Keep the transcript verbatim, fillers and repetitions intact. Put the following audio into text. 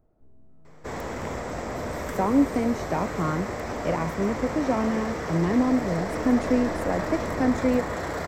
songfinch dot com. It asked me to pick a genre, and my mom loves country, so I picked country